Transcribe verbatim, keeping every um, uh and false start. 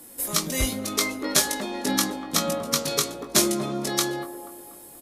For me.